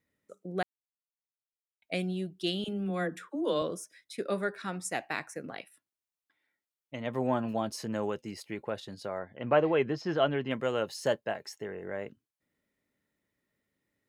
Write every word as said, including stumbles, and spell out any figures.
less, and you gain more tools to overcome setbacks in life. And everyone wants to know what these three questions are. And by the way, this is under the umbrella of setbacks theory, right?